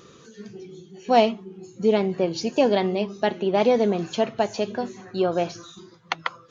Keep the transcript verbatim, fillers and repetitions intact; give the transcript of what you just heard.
Fue, durante el Sitio Grande, partidario de Melchor Pacheco y Oves.